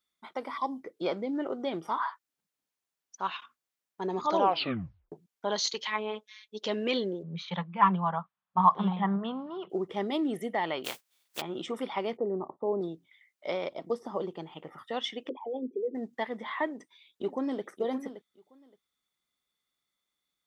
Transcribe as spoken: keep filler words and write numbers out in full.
محتاجة حد يقدّمني لقدّام صح؟ صح، ما أنا مختارة خلاص. عشانه، مختارة شريك حياة يكمّلني مش يرجّعني ورا. ما هو تمام. يكمّلني وكمان يزيد عليَّ، يعني يشوف الحاجات اللي ناقصاني. آآ بُصّي هاقول لِك أنا حاجة، في اختيار شريك الحياة أنتِ لازم تاخدي حد يكون الexperience يكون ال